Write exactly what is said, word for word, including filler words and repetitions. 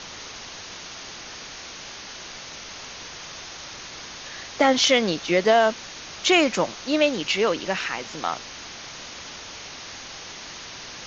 但是你觉得这种，因为你只有一个孩子嘛，